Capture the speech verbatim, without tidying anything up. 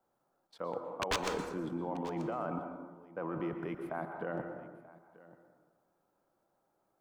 So, however this is normally done, that would be a big factor